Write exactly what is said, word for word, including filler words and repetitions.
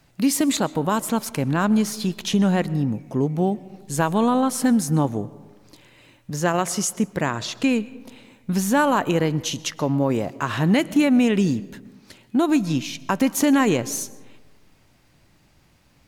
Když jsem šla po Václavském náměstí k činohernímu klubu, zavolala jsem znovu. Vzala jsi ty prášky? Vzala, Irenčičko moje, a hned je mi líp. No vidíš, a teď se najez.